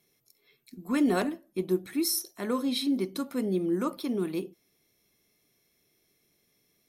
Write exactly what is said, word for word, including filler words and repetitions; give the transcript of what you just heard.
Gwenole est de plus à l'origine des toponymes Locquénolé.